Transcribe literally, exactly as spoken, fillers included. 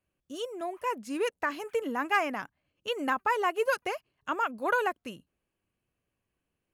ᱤᱧ ᱱᱚᱝᱠᱟ ᱡᱤᱣᱮᱫ ᱛᱟᱦᱮᱱ ᱛᱮᱧ ᱞᱟᱸᱜᱟ ᱭᱮᱱᱟ ! ᱤᱧ ᱱᱟᱯᱟᱭ ᱞᱟᱹᱜᱤᱫᱚᱜ ᱛᱮ ᱟᱢᱟᱜ ᱜᱚᱲᱚ ᱞᱟᱹᱠᱛᱤ !